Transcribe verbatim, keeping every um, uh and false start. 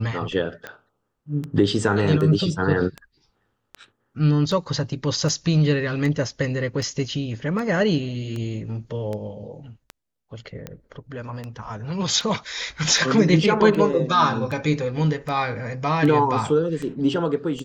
No, almeno. certo. Quindi Decisamente, non so, co- decisamente. non so cosa ti possa spingere realmente a spendere queste cifre, magari un po' qualche problema mentale, non lo so, non so come definire. Poi Diciamo il mondo è che vago, capito? Il mondo è vago, è vario, è no, vago. assolutamente sì. Diciamo che poi ci